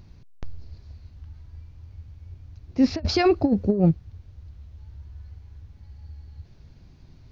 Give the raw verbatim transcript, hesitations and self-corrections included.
Ты совсем ку-ку?